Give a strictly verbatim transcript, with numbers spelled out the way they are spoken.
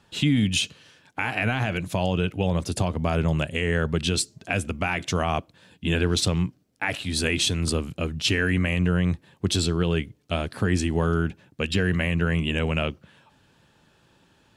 huge, I, and I haven't followed it well enough to talk about it on the air, but just as the backdrop, you know, there were some accusations of, of gerrymandering, which is a really uh, crazy word, but gerrymandering, you know, when a